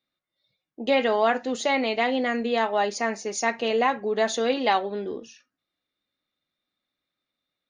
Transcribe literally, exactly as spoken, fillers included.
Gero ohartu zen eragin handiagoa izan zezakeela gurasoei lagunduz.